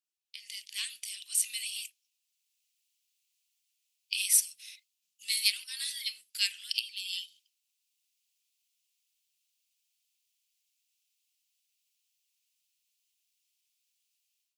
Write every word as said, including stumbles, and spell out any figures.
El de Dante, algo así me dijiste. Eso. Me dieron ganas de buscarlo y leer.